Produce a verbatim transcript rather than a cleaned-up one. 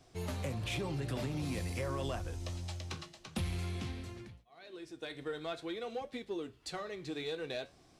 and Jill Nicolini in Air eleven. All right, Lisa, thank you very much. Well, you know, more people are turning to the internet